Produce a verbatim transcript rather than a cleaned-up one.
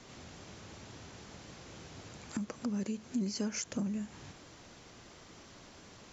а поговорить нельзя что ли